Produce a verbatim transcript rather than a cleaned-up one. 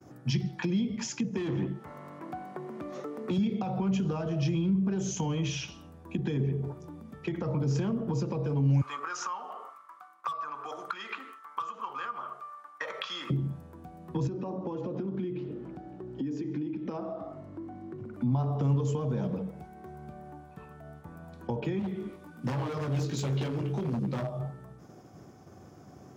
de cliques que teve e a quantidade de impressões que teve. O que está acontecendo? Você está tendo muita impressão, está tendo pouco clique, mas o problema é que você tá, pode estar tá tendo clique e esse clique está matando a sua verba. Ok? Dá uma olhada nisso, que isso aqui é muito comum, tá?